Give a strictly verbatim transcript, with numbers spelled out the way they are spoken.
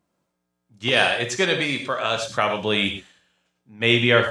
Yeah, it's going to be for us probably maybe our